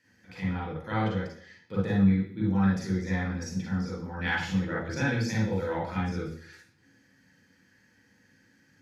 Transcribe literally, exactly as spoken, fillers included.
came out of the project. But then we, we wanted to examine this in terms of a more nationally representative sample. There are all kinds of